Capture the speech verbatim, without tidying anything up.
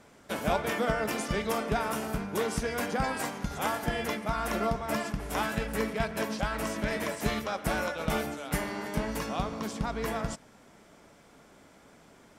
Helping girls, as we go down, we'll sing and dance, and maybe find romance, and if you get the chance, maybe see my paradise. I'm just happy once.